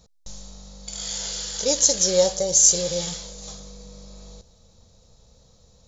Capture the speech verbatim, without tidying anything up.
тридцать девятая серия.